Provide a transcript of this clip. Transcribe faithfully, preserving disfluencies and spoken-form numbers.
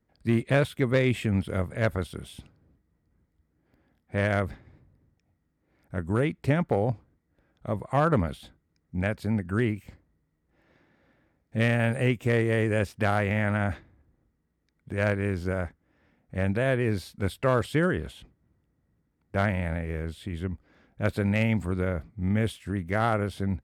The excavations of Ephesus have a great temple of Artemis, and that's in the Greek, and A K A that's Diana, that is, uh, and that is the star Sirius. Diana is, she's a, that's a name for the mystery goddess, and